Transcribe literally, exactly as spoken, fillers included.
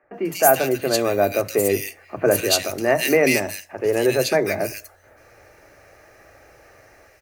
Tisztáltanítsa meg magát a férj a feleség által. Ne? Miért ne? Hát egy rendeset meg lehet.